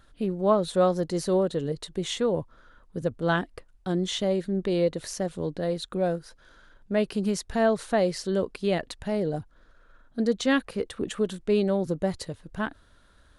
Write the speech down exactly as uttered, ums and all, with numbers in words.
He was rather disorderly, to be sure, with a black, unshaven beard of several days' growth, making his pale face look yet paler, and a jacket which would have been all the better for Pat.